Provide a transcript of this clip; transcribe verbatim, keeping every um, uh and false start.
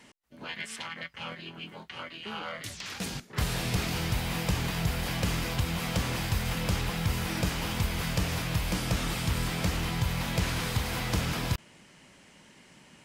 When it's time to party, we will party hard.